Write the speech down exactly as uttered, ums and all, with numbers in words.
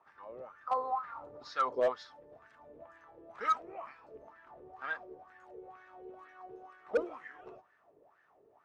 So close. Damn it.